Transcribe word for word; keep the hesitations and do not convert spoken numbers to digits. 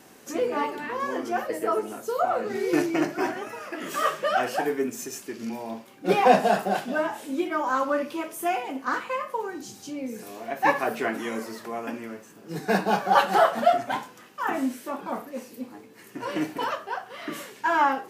See, like, oh, I'm so sorry. I should have insisted more. Yes, well, you know, I would have kept saying, I have orange juice. Oh, I think I drank yours as well anyway. So. I'm sorry. uh,